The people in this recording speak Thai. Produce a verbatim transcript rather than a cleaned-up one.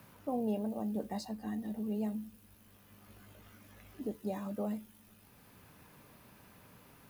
พรุ่งนี้มันวันหยุดราชการเธอรู้หรือยัง หยุดยาวด้วย